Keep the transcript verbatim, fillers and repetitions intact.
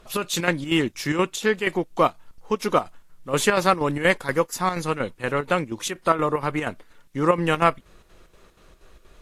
앞서 지난 이 일 주요 칠 개국과 호주가 러시아산 원유의 가격 상한선을 배럴당 육십 달러로 합의한 유럽연합